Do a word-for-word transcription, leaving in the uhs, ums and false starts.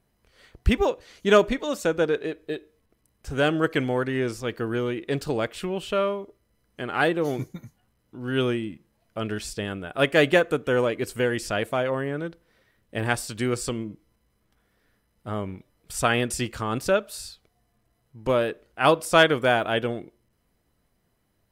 People, you know, people have said that it, it, it to them, Rick and Morty is like a really intellectual show, and I don't really understand that. Like, I get that they're like, it's very sci-fi oriented and has to do with some um, science-y concepts, but outside of that, I don't